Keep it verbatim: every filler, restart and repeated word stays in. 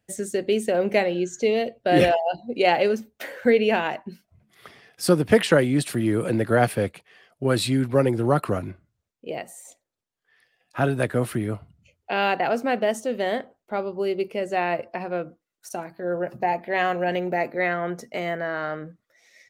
Mississippi, so I'm kind of used to it. But yeah. Uh, yeah, it was pretty hot. So the picture I used for you in the graphic was you running the ruck run. Yes. How did that go for you? Uh, that was my best event, probably because I, I have a soccer background, running background, and um,